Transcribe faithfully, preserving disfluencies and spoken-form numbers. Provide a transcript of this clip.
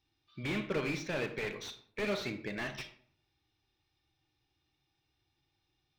bien provista de pelos, pero sin penacho.